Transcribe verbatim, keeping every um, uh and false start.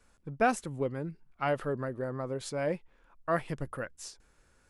The best of women, I have heard my grandmother say, are hypocrites.